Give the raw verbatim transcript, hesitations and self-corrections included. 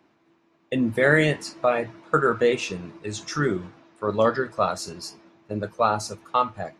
Invariance by perturbation is true for larger classes than the class of compact